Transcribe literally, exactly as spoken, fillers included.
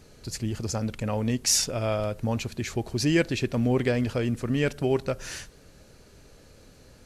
Das Gleiche, das ändert genau nichts. Äh, die Mannschaft ist fokussiert, ist heute am Morgen eigentlich informiert worden.